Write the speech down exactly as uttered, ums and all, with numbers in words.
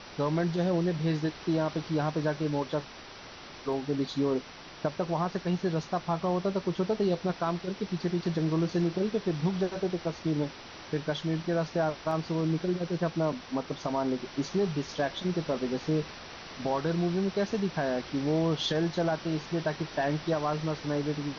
Government जो है उन्हें भेज देती है यहाँ पे कि यहाँ पे जाके मोर्चा लोगों के बीच ये, तब तक वहाँ से कहीं से रास्ता फाका होता था, कुछ होता था, ये अपना काम करके पीछे पीछे जंगलों से निकल के फिर ढुक जाते थे कश्मीर में, फिर कश्मीर के रास्ते आराम से वो निकल जाते थे अपना मतलब सामान लेके। इसलिए डिस्ट्रैक्शन के तौर पे, जैसे बॉर्डर मूवी में कैसे दिखाया कि वो शेल चलाते इसलिए ताकि टैंक की आवाज़ ना सुनाई दे,